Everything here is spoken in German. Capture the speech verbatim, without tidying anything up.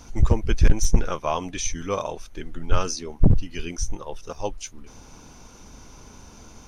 Kompetenzen erwarben die Schüler auf dem Gymnasium, die geringsten auf der Hauptschule.